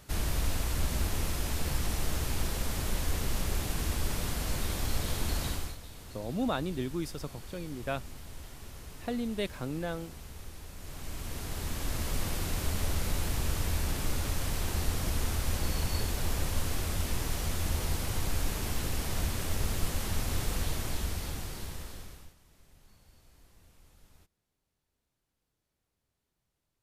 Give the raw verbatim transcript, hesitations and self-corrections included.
너무 많이 늘고 있어서 걱정입니다. 한림대 강남